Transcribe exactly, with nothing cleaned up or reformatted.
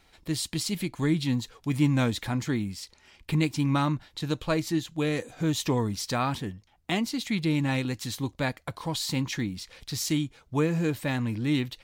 the specific regions within those countries, connecting Mum to the places where her story started. Ancestry D N A lets us look back across centuries to see where her family lived